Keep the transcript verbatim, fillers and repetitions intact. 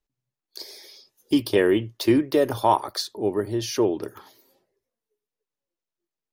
He carried two dead hawks over his shoulder.